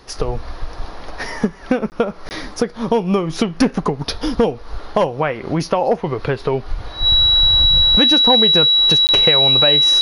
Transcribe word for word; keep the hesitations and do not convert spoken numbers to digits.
Still. It's like, oh no, so difficult. Oh, oh wait, we start off with a pistol. They just told me to just kill on the base.